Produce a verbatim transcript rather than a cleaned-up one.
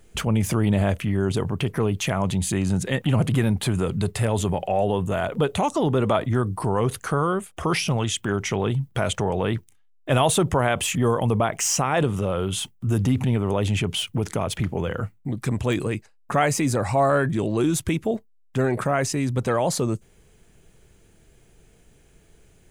twenty-three and a half years that were particularly challenging seasons. And you don't have to get into the details of all of that, but talk a little bit about your growth curve, personally, spiritually, pastorally, and also perhaps you're on the back side of those, the deepening of the relationships with God's people there. Completely. Crises are hard. You'll lose people during crises, but they're also the